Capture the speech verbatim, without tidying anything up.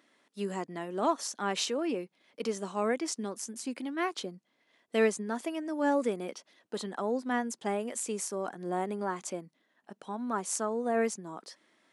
You had no loss, I assure you. It is the horridest nonsense you can imagine. There is nothing in the world in it but an old man's playing at seesaw and learning Latin. Upon my soul there is not.